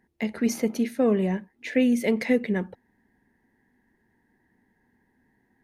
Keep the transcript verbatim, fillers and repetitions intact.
Equisetifolia, trees and coconut palms.